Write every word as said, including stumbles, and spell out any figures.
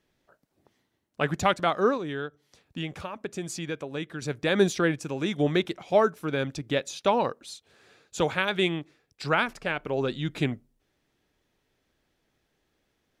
Like we talked about earlier, the incompetency that the Lakers have demonstrated to the league will make it hard for them to get stars. So having draft capital that you can